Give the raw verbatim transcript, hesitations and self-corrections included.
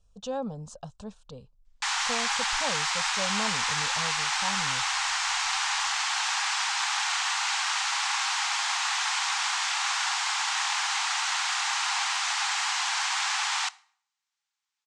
The Germans are thrifty, so I suppose there's still money in the Elwell family.